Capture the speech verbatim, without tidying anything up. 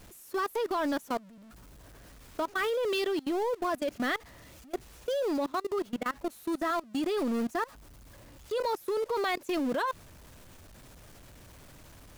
विश्वासै गर्न सक्दिन। तपाईले मेरो यो बजेटमा यति महँगो हिराको सुझाव दिँदै हुनुहुन्छ? के म सुनको मान्छे हुँ र?